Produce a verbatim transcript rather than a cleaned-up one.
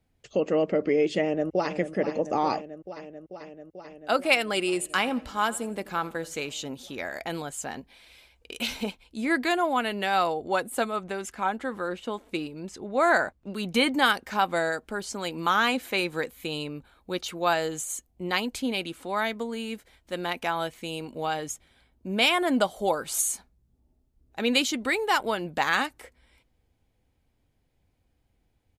cultural appropriation and lack of critical thought. Okay, and ladies, I am pausing the conversation here and listen. You're going to want to know what some of those controversial themes were. We did not cover, personally, my favorite theme, which was nineteen eighty-four, I believe. The Met Gala theme was Man and the Horse. I mean, they should bring that one back.